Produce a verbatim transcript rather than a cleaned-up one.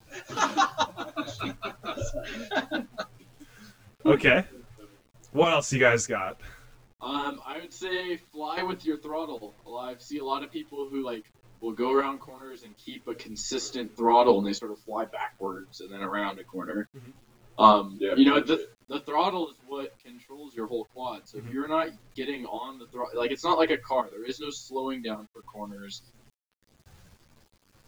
Okay. What else you guys got? Um, I would say fly with your throttle. Well, I see a lot of people who like will go around corners and keep a consistent throttle, and they sort of fly backwards and then around a corner. Mm-hmm. Um, yeah, you know, the the throttle is what controls your whole quad. So mm-hmm. if you're not getting on the throttle, like it's not like a car. There is no slowing down for corners.